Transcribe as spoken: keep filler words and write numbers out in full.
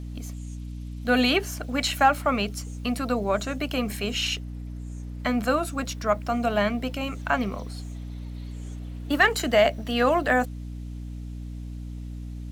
The leaves which fell from it into the water became fish, and those which dropped on the land became animals. Even today, the old earth